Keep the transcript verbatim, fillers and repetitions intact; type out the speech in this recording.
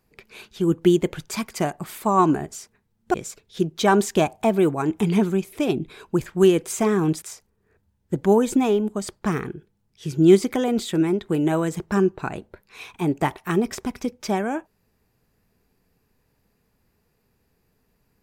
He would be the protector of farmers. But he'd jump scare everyone and everything with weird sounds. The boy's name was Pan. His musical instrument we know as a panpipe. And that unexpected terror?